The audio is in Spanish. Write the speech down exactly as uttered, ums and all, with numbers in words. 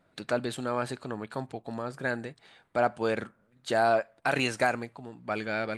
tal vez una base económica un poco más grande para poder ya arriesgarme, como valga, valga